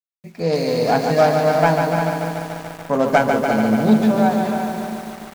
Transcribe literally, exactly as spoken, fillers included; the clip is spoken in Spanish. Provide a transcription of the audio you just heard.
que hace daño a la granja, por lo tanto tiene mucho daño